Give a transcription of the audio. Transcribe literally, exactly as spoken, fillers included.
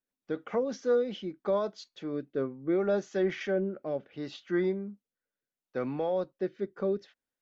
The closer he got to the realization of his dream, the more difficult